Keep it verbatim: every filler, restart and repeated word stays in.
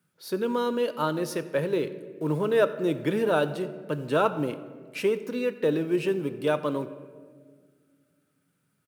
cinema में आने से पहले उन्होंने अपने गृह राज्य पंजाब में क्षेत्रीय टेलीविज़न विज्ञापनों